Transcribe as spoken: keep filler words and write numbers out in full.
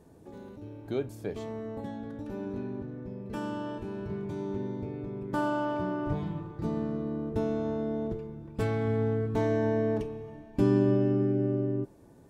Good fishing.